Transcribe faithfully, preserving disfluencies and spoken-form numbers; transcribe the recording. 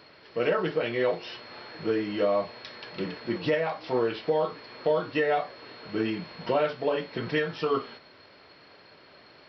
But everything else, the uh, the, the gap for a spark spark gap, the glass plate condenser,